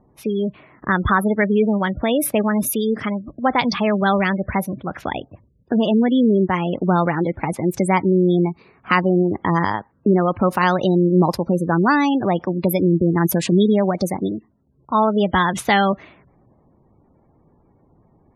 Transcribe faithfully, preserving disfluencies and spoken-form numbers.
see um, positive reviews in one place. They want to see kind of what that entire well-rounded presence looks like. Okay, and what do you mean by well-rounded presence? Does that mean having, uh, you know, a profile in multiple places online? Like, does it mean being on social media? What does that mean? All of the above. So